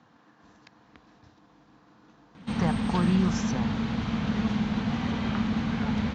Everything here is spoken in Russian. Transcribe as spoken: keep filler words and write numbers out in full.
Ты обкурился.